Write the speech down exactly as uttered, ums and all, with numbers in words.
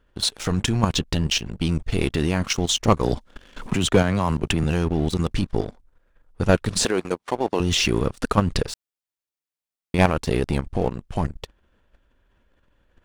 from too much attention being paid to the actual struggle which was going on between the nobles and the people, without considering the probable issue of the contest, the reality of the important point.